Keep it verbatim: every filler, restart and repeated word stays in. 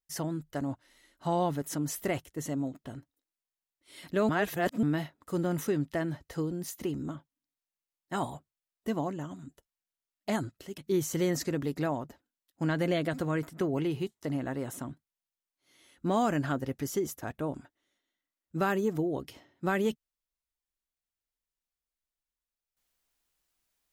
horisonten och havet som sträckte sig mot den. Långt för att med kunde hon skymta en tunn strimma. Ja, det var land. Äntligen. Iselin skulle bli glad. Hon hade legat och varit dålig i hytten hela resan. Maren hade det precis tvärtom. Varje våg, varje